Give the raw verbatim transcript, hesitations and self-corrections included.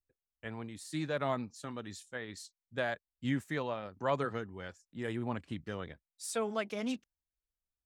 And when you see that on somebody's face that you feel a brotherhood with, you know, you want to keep doing it. So like any